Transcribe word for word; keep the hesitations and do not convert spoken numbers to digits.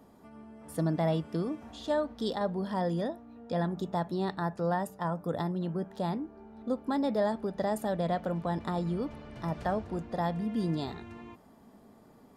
Sementara itu, Syauqi Abu Khalil dalam kitabnya Atlas Al-Quran menyebutkan, Luqman adalah putra saudara perempuan Ayub atau putra bibinya.